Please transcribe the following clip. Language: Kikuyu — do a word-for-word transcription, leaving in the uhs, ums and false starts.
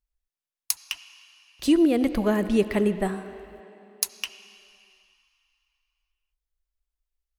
Kiumia nĩ tũgathiĩ kanitha.